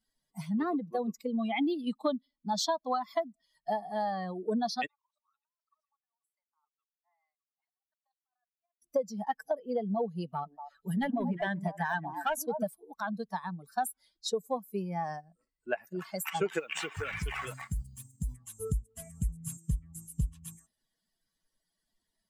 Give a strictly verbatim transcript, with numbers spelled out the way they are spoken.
هنا نبداو نتكلموا يعني يكون نشاط واحد والنشاط تتجه اكثر الى الموهبه، وهنا الموهبه عندها تعامل خاص والتفوق عنده تعامل خاص. شوفوه في في الحصه. شكرا شكرا شكرا.